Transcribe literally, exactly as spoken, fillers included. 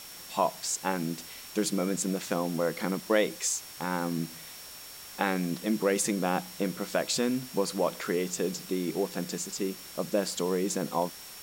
pops, and there's moments in the film where it kind of breaks. Um, and embracing that imperfection was what created the authenticity of their stories and of